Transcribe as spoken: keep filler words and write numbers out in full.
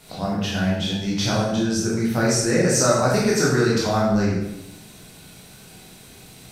climate change and the challenges that we face there. So I think it's a really timely